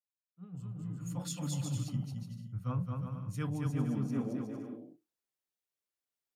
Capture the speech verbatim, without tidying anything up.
Force sur vingt, zéro, zéro, zéro, zéro.